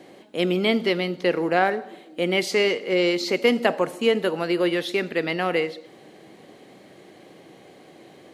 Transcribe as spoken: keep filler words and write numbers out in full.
eminentemente rural, en ese eh, setenta por ciento, como digo yo siempre, menores,